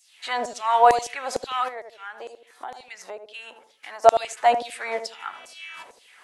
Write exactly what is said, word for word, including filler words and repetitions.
As always, give us a call here at Condi. My name is Vicki, and as always, thank you for your time.